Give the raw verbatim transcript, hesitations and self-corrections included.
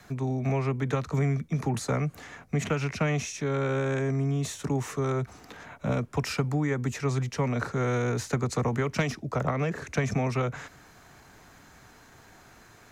był, może być dodatkowym impulsem. Myślę, że część ministrów potrzebuje być rozliczonych z tego, co robią. Część ukaranych, część może